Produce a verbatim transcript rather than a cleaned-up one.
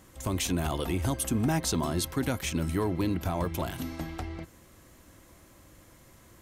Functionality helps to maximize production of your wind power plant.